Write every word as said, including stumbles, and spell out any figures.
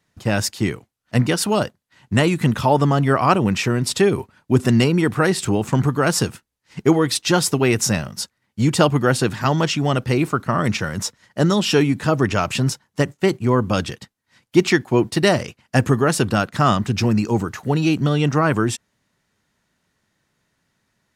Q. And guess what? Now you can call them on your auto insurance too with the Name Your Price tool from Progressive. It works just the way it sounds. You tell Progressive how much you want to pay for car insurance, and they'll show you coverage options that fit your budget. Get your quote today at Progressive dot com to join the over twenty-eight million drivers.